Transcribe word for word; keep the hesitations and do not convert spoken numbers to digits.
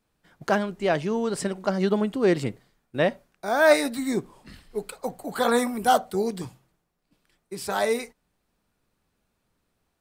O Carlinhos não te ajuda, sendo que o Carlinhos ajuda muito ele, gente, né? É, eu digo, o, o, o Carlinhos me dá tudo. Isso aí...